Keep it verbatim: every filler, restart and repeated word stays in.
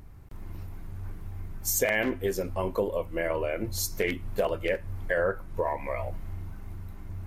Sam is an uncle of Maryland State Delegate Eric Bromwell.